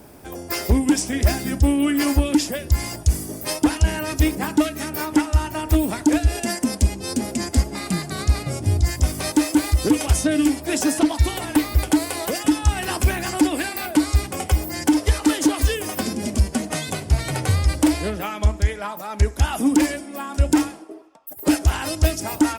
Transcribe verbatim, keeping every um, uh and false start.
O whisky Red Bull e o moche. Galera fica doida na balada do vaqueiro. Meu parceiro Cristian Salvatore. Olha a pegada do Renan. E a mãe Jorginho. Eu já mandei lavar meu carro, ele lá meu pai. Prepara o meu salário.